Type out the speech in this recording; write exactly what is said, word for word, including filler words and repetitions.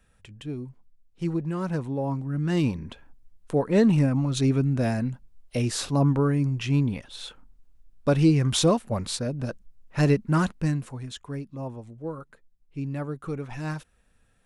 to do, he would not have long remained, for in him was even then a slumbering genius. But he himself once said that had it not been for his great love of work, he never could have half